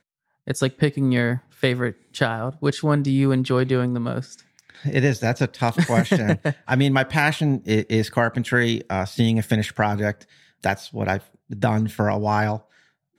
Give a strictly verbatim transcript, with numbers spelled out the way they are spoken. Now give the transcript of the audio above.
It's like picking your favorite child. Which one do you enjoy doing the most? It is. That's a tough question. I mean, my passion is, is carpentry, uh, seeing a finished project. That's what I've done for a while.